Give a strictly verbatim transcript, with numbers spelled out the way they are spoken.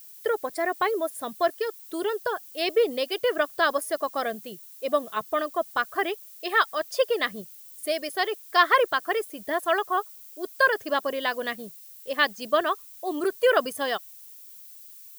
ଅସ୍ତ୍ରୋପଚାର ପାଇଁ ମୋ ସମ୍ପର୍କୀୟ ତୁରନ୍ତ ଏ ବି ନେଗେଟିଭ୍ ରକ୍ତ ଆବଶ୍ୟକ କରନ୍ତି, ଏବଂ ଆପଣଙ୍କ ପାଖରେ ଏହା ଅଛି କି ନାହିଁ ସେ ବିଷୟରେ କାହାରି ପାଖରେ ସିଧାସଳଖ ଉତ୍ତର ଥିବା ପରି ଲାଗୁନାହିଁ। ଏହା ଜୀବନ ଓ ମୃତ୍ୟୁର ବିଷୟ!